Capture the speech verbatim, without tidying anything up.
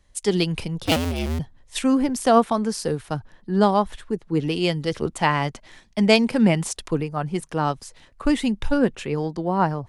Mister Lincoln came in, threw himself on the sofa, laughed with Willie and little Tad, and then commenced pulling on his gloves, quoting poetry all the while.